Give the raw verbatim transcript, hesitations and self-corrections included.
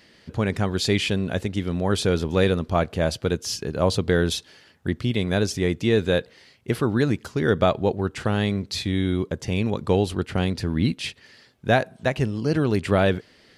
point of conversation, I think even more so as of late on the podcast, but it's it also bears repeating. That is the idea that if we're really clear about what we're trying to attain, what goals we're trying to reach, that that can literally drive